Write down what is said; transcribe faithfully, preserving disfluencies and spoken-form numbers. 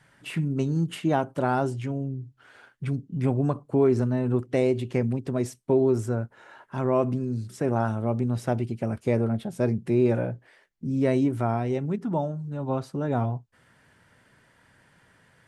Mente atrás de um, de um, de alguma coisa, né? No Ted, que é muito uma esposa, a Robin, sei lá, a Robin não sabe o que que ela quer durante a série inteira, e aí vai, é muito bom, eu gosto legal.